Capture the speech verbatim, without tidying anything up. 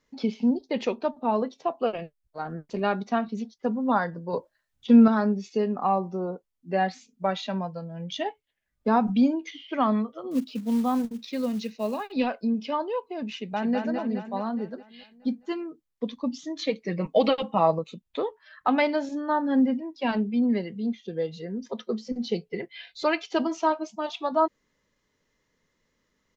Kesinlikle çok da pahalı kitaplar öneriyorlar. Mesela bir tane fizik kitabı vardı bu. Tüm mühendislerin aldığı ders başlamadan önce. Ya bin küsür anladın mı ki bundan iki yıl önce falan ya imkanı yok öyle bir şey. Ben neden alayım falan dedim. Gittim fotokopisini çektirdim. O da pahalı tuttu. Ama en azından hani dedim ki yani bin veri, bin küsür vereceğim. Fotokopisini çektireyim. Sonra kitabın sayfasını açmadan